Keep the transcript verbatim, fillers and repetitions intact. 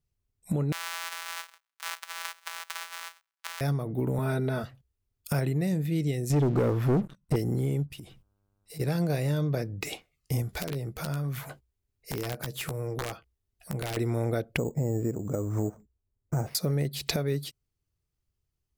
Amagulu ana, alina enviiri enzirugavu ennyimpi era ng'ayambadde empale empanvu eya kacungwa ng'ali mu ngatto enzirugavu asoma ekitabo eki